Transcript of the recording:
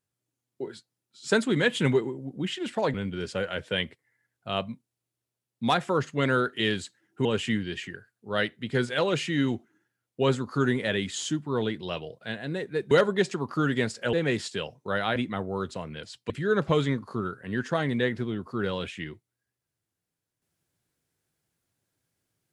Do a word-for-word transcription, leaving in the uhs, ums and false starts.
since we mentioned it, we, we should just probably get into this. I, I think um, my first winner is who L S U this year, right? Because L S U was recruiting at a super elite level, and, and they, they, whoever gets to recruit against L S U, they may still, right? I'd eat my words on this, but if you're an opposing recruiter and you're trying to negatively recruit L S U,